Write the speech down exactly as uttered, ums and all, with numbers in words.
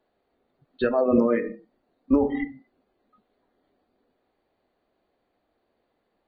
llamado Noé, Nuh.